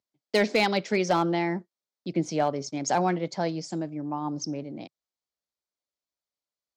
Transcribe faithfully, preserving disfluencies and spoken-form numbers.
there's family trees on there. You can see all these names. I wanted to tell you some of your mom's maiden names.